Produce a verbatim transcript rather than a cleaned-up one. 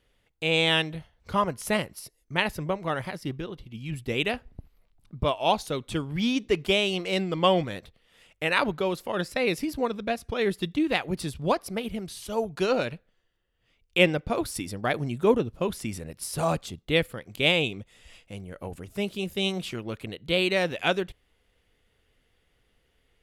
and common sense. Madison Bumgarner has the ability to use data, but also to read the game in the moment. And I would go as far to say as he's one of the best players to do that, which is what's made him so good in the postseason, right? When you go to the postseason, it's such a different game, and you're overthinking things. You're looking at data. The other